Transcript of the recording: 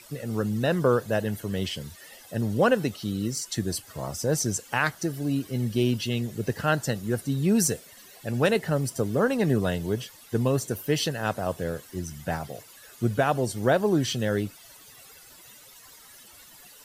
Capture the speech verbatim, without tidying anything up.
and remember that information. And one of the keys to this process is actively engaging with the content. You have to use it. And when it comes to learning a new language, the most efficient app out there is Babbel. With Babbel's revolutionary